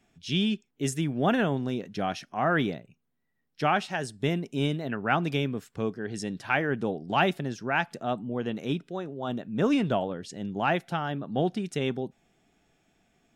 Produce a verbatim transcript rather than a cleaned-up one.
G is the one and only Josh Arieh. Josh has been in and around the game of poker his entire adult life and has racked up more than eight point one million dollars in lifetime multi-table